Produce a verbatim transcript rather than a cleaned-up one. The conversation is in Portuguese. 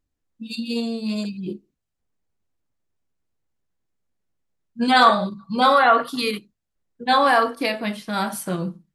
E não, não é o que não é o que é continuação.